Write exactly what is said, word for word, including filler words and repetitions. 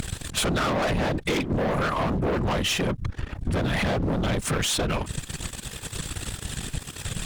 So now I had eight more on board my ship than I had when I first set out.